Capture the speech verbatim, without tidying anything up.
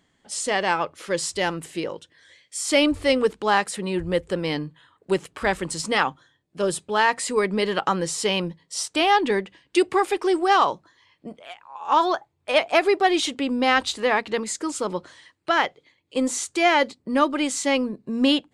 set out for a STEM field. Same thing with blacks when you admit them in with preferences. Now, those blacks who are admitted on the same standard do perfectly well. All everybody should be matched to their academic skills level. But instead, nobody's saying meet